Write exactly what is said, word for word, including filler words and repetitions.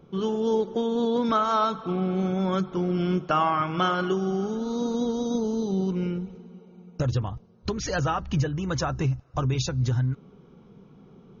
ذوقوا ما كنتم تعملون। तर्जमा, तुमसे अजाब की जल्दी मचाते हैं और बेशक जहन्नम